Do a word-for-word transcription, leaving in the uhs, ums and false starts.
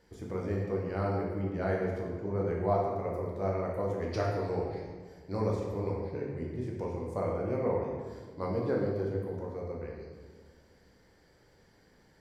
Si presenta ogni anno e quindi hai le strutture adeguate per affrontare la cosa che già conosci, non la si conosce, quindi si possono fare degli errori, ma mediamente si è comportata bene.